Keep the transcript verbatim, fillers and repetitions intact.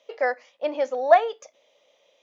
In his late